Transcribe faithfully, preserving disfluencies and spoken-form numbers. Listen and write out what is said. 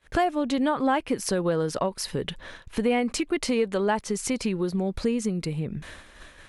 Clairvaux did not like it so well as Oxford, for the antiquity of the latter city was more pleasing to him.